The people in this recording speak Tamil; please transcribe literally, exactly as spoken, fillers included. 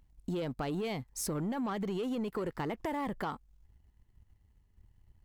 என் பையன் சொன்ன மாதிரியே இன்னைக்கு ஒரு கலெக்டரா இருக்கான்.